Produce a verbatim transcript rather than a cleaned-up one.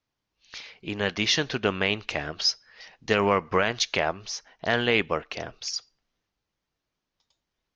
In addition to the main camps, there were branch camps and labor camps.